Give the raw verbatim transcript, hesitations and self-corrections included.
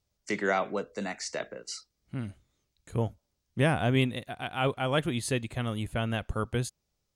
figure out what the next step is. Hmm. Cool. Yeah. I mean, I, I, I liked what you said. You kind of, you found that purpose.